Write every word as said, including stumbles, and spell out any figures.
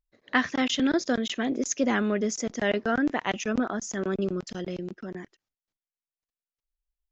اخترشناس دانشمندی است که در مورد ستارگان و اجرام آسمانی مطالعه میکند.